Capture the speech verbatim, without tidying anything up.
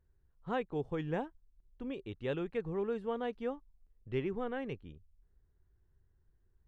হাই কৌশল্যা, তুমি এতিয়ালৈকে ঘৰলৈ যোৱা নাই কিয়? দেৰি হোৱা নাই নেকি?